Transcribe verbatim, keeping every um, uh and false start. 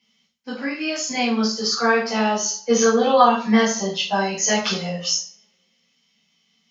The previous name was described as "is a little off-message by executives".